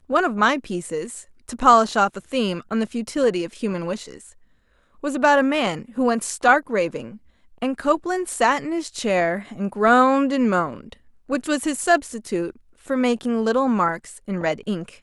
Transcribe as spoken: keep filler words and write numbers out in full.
One of my pieces, to polish off a theme on the futility of human wishes, was about a man who went stark raving, and Copeland sat in his chair and groaned and moaned, which was his substitute for making little marks in red ink.